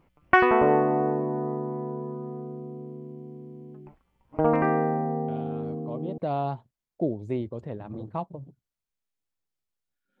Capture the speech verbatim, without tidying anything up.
À, có biết ờ, củ gì có thể làm mình khóc không?